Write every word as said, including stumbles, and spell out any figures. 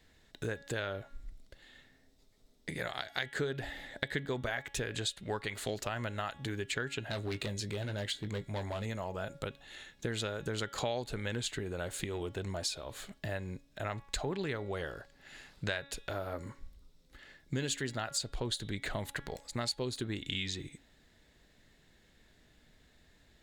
that, uh, you know, I, I could, I could go back to just working full time and not do the church and have weekends again and actually make more money and all that. But there's a, there's a call to ministry that I feel within myself. And, and I'm totally aware that, um, ministry is not supposed to be comfortable. It's not supposed to be easy.